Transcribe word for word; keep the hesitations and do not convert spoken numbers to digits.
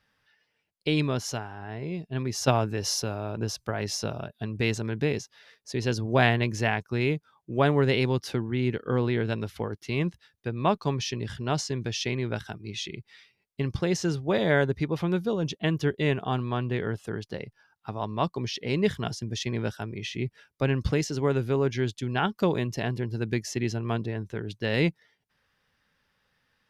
Amosai, and we saw this uh, this Bryce uh, on Beis Amid Beis. So he says, when exactly? When were they able to read earlier than the fourteenth? B'makom shenichnasim b'sheni v'chamishi. In places where the people from the village enter in on Monday or Thursday. But in places where the villagers do not go in to enter into the big cities on Monday and Thursday,